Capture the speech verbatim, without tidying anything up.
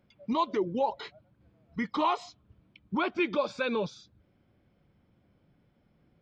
not the work. Because wetin God send us.